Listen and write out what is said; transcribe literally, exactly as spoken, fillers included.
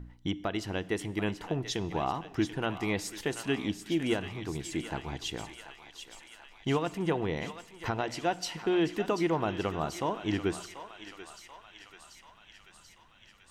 이빨이 자랄 때 생기는 통증과 불편함 등의 스트레스를 잊기 위한 행동일 수 있다고 하지요. 이와 같은 경우에 강아지가 책을 뜯어기로 만들어 놔서 읽을 수